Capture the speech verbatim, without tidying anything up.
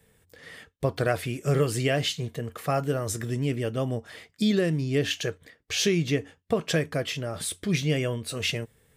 Potrafi rozjaśnić ten kwadrans, gdy nie wiadomo, ile mi jeszcze przyjdzie poczekać na spóźniającą się